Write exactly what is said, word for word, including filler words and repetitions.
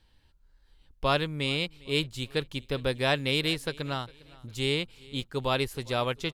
पर में एह् जिकर कीते बगैर नेईं रेही सकनां जे इक बारी सजावट च